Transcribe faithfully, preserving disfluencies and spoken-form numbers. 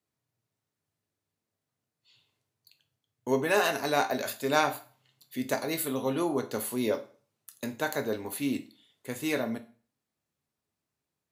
وبناء على الاختلاف في تعريف الغلو والتفويض، انتقد المفيد كثيرا من